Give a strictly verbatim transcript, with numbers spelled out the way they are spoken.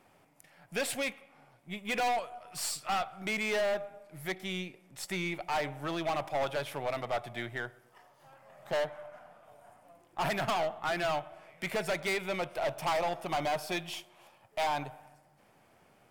This week, you, you know, uh, media, Vicky, Steve, I really want to apologize for what I'm about to do here. Okay? I know, I know. Because I gave them a, a title to my message, and